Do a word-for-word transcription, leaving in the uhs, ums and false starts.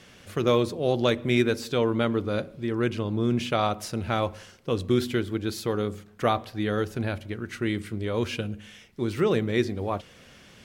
For those old like me that still remember the, the original moon shots and how those boosters would just sort of drop to the earth and have to get retrieved from the ocean, it was really amazing to watch.